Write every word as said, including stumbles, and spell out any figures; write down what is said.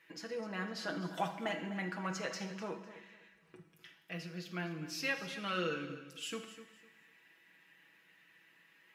Så det er jo nærmest sådan rockmanden, man kommer til at tænke på. Altså hvis man ser på sådan noget sub